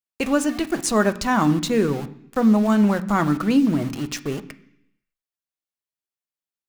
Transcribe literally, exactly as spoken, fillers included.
It was a different sort of town, too, from the one where Farmer Green went each week.